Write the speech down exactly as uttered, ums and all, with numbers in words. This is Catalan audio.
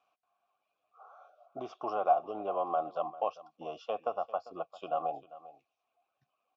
Disposarà d'un llavamans amb post i aixeta de fàcil accionament.